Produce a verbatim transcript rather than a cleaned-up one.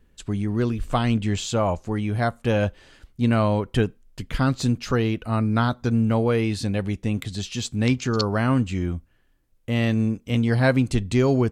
where you really find yourself, where you have to, you know, to, to concentrate on not the noise and everything, because it's just nature around you. And, and you're having to deal with